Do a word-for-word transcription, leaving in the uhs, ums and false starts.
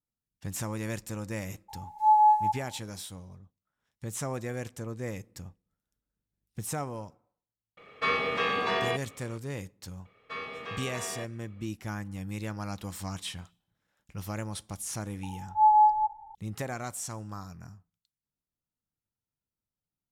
Pensavo di avertelo detto. Mi piace da solo. Pensavo di avertelo detto. Pensavo di avertelo detto. B S M B cagna, miriamo alla tua faccia. Lo faremo spazzare via. L'intera razza umana.